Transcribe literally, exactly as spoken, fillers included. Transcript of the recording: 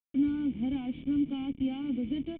अपना घर आश्रम का किया विजिट